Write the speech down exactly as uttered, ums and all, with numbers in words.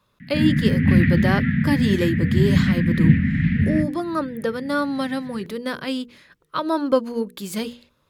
ꯑꯩꯒꯤ ꯑꯀꯣꯏꯕꯗ ꯀꯔꯤ ꯂꯩꯕꯒꯦ ꯍꯥꯏꯕꯗꯨ ꯎꯕ ꯉꯝꯗꯕꯅ ꯃꯔꯝ ꯑꯣꯏꯗꯨꯅ ꯑꯩ ꯑꯃꯝꯕꯕꯨ ꯀꯤꯖꯩ꯫